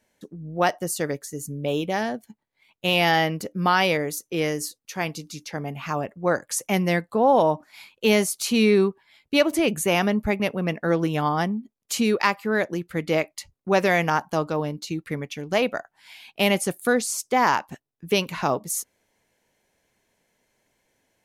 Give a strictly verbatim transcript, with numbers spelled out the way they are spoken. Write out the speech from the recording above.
what the cervix is made of. And Myers is trying to determine how it works. And their goal is to be able to examine pregnant women early on to accurately predict whether or not they'll go into premature labor. And it's a first step, Vink hopes,